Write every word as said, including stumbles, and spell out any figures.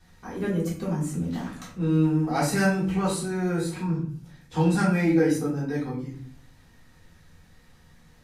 아, 이런 예측도 많습니다. 음, 아세안 플러스 삼 정상회의가 있었는데 거기